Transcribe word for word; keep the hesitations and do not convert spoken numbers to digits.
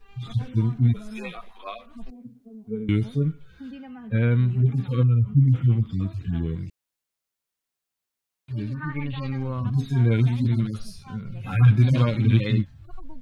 Ehm, vor allem eine Hundeführung. Wir sind immer nur ein bisschen in der Richtung, dass, äh, den aber in der Richtung